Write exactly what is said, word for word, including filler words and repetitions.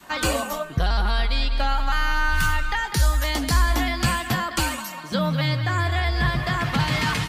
घड़ी का वाट जोवे तारे लाडा भाई जोवे तारे लाडा भाई